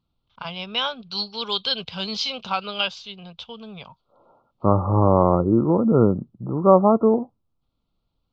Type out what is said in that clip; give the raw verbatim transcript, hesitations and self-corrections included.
아니면 누구로든 변신 가능할 수 있는 초능력. 아하, 이거는 누가 봐도